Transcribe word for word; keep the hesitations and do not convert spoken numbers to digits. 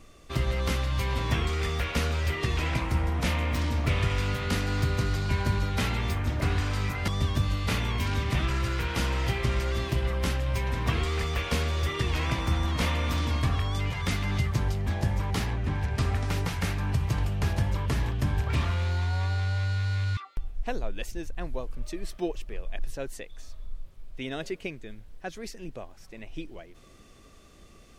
Hello listeners and welcome to Sportspiel episode six. The United Kingdom has recently basked in a heatwave.